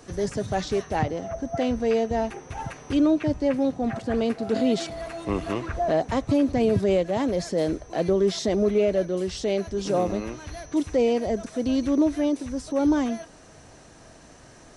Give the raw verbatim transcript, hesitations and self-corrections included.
dessa faixa etária que tem V I H e nunca teve um comportamento de risco. Uhum. Uh, há quem tem o V I H, nessa adolescente, mulher adolescente, jovem, uhum. por ter adquirido no ventre da sua mãe.